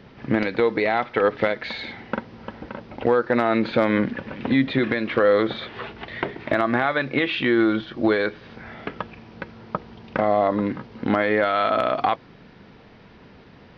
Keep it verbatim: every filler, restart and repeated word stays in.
I'm in Adobe After Effects working on some YouTube intros, and I'm having issues with um, my uh, op